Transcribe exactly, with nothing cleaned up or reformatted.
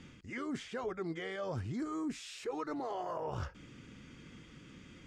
You showed 'em, Gale. You showed 'em all.